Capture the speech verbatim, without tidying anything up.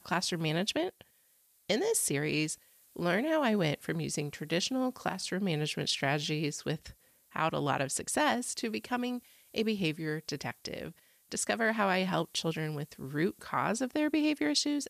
classroom management? In this series, learn how I went from using traditional classroom management strategies without a lot of success to becoming a behavior detective. Discover how I help children with root cause of their behavior issues